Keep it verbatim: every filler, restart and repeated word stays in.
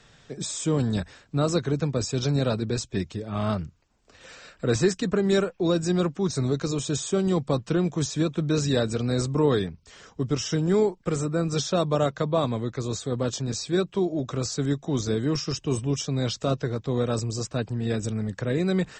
сёння на закрытым паседжанні Рады бяспекі ААН. Расійскі прэм'ер Владзімір Пуцін выказаўся сёння ў падтрымку свету без ядзернай зброі. Упершыню прэзідэнт ЗША Барак Абама выказаў сваё бачанне свету ў красавіку, заявіўшы, што Злучаныя Штаты гатовы разам з астатнімі ядзернымі краінамі